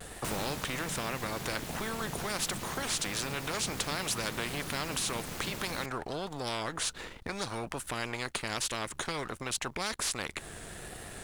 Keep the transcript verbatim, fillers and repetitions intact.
Of all, Peter thought about that queer request of Christie's, and a dozen times that day he found himself peeping under old logs in the hope of finding a cast-off coat of Mister Blacksnake.